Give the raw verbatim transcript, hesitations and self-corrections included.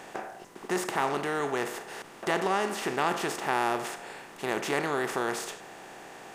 this calendar with deadlines should not just have, you know, January first,